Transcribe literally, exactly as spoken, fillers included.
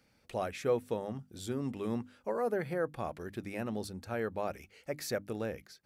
Apply show foam, Zoom Bloom, or other hair popper to the animal's entire body, except the legs.